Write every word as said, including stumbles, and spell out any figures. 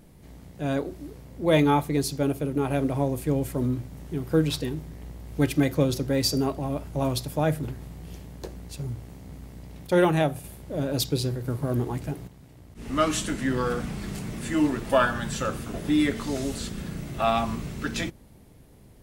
uh, weighing off against the benefit of not having to haul the fuel from, you know, Kyrgyzstan, which may close their base and not allow, allow us to fly from there. So, so we don't have a, a specific requirement like that. Most of your fuel requirements are for vehicles, um, particularly